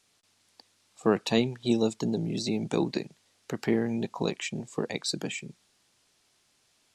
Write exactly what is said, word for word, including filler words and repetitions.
For a time he lived in the museum building, preparing the collection for exhibition.